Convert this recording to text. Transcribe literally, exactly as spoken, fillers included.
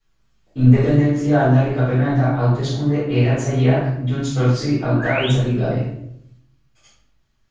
Independentzia aldarrikapena eta hauteskunde eratzaileak, Junts zortzi hautagaitzarik gabe.